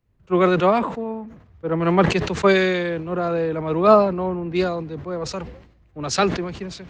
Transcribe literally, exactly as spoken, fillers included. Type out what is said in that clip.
lugar de trabajo, pero menos mal que esto fue en hora de la madrugada, no en un día donde puede pasar un asalto, imagínense.